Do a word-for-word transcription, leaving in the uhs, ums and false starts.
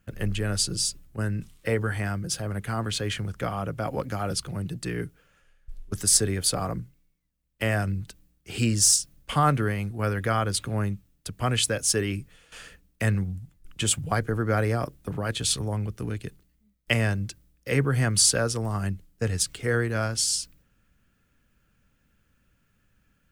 in Genesis when Abraham is having a conversation with God about what God is going to do with the city of Sodom. And he's pondering whether God is going to punish that city and just wipe everybody out, the righteous along with the wicked. And Abraham says a line that has carried us